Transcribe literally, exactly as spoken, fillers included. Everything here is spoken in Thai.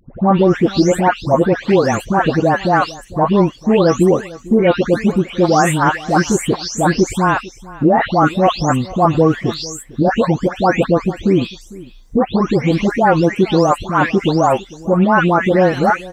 ความบริสุทธิ์นะครับขอพระเจ้าช่วยเราข้าพเจ้าเจ้าขอพระองค์ช่วยเราด้วยที่เราจะเป็นผู้ที่แสวงหาความที่สุดความที่ชาติและความชอบธรรมความบริสุทธิ์และพระองค์จะไปจะไปทุกที่ทุกคนจะเห็นพระเจ้าในชีวิตของเราผ่านชีวิตของเราคนมากมาจะได้รับ